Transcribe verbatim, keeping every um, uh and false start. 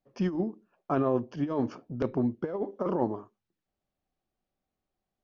actiu en el triomf de Pompeu a Roma.